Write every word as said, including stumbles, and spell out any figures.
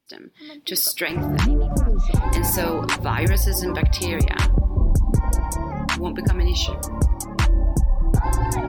to strengthen. And so viruses and bacteria won't become an issue.